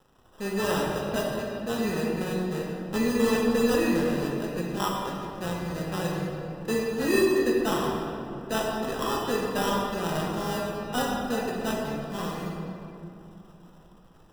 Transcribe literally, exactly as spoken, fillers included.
The world touches the moon, and the world illuminates at the top of the home. It proves the thought that the author's dark life lies up to the second time.